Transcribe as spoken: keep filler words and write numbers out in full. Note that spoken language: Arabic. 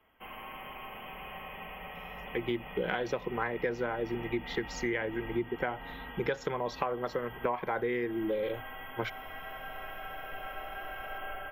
اجيب عايز اخد معايا كذا، عايزين نجيب شيبسي، عايزين نجيب بتاع، نقسم انا واصحابي مثلا ده واحد عليه المشروع